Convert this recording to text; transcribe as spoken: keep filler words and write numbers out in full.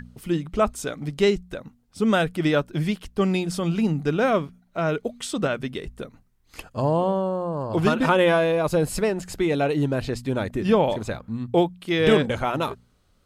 flygplatsen vid gaten så märker vi att Victor Nilsson Lindelöf är också där vid gaten. Oh, och vi han, be- han är alltså en svensk spelare i Manchester United, ja, ska vi säga. Mm. Och, eh, dunderstjärna.